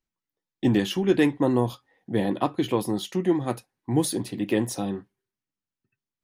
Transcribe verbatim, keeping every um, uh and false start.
In der Schule denkt man noch, wer ein abgeschlossenes Studium hat, muss intelligent sein.